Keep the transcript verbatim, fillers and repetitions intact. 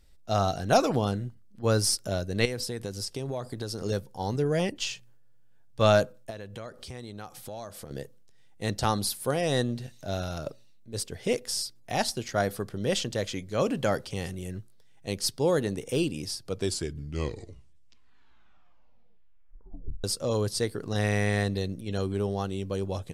Uh, another one was uh, the natives say that the skinwalker doesn't live on the ranch, but at a dark canyon not far from it. And Tom's friend, uh, Mister Hicks, asked the tribe for permission to actually go to Dark Canyon and explore it in the eighties, but they said no. It's, oh, it's sacred land, and, you know, we don't want anybody walking